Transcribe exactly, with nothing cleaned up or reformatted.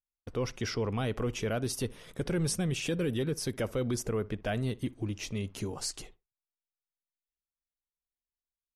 картошки, шаурма и прочие радости, которыми с нами щедро делятся кафе быстрого питания и уличные киоски.